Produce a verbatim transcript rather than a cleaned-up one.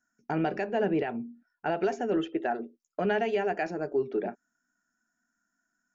al mercat de l'Aviram, a la plaça de l'Hospital, on ara hi ha la Casa de Cultura.